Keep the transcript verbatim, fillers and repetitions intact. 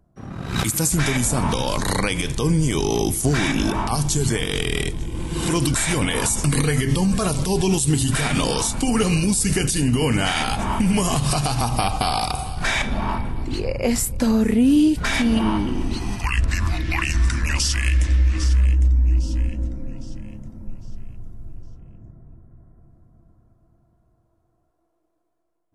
Está sintonizando Reggaeton New Full H D. Producciones reggaetón para todos los mexicanos. Pura música chingona. Tiesto Ricky.